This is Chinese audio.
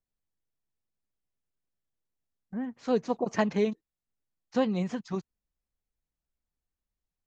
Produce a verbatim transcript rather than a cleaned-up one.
嗯，所以做过餐厅，所以您是厨